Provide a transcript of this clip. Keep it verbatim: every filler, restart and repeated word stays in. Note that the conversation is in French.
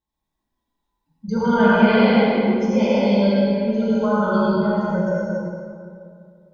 Durant la guerre, le musée a été rénové plusieurs fois dans les divers bâtiments.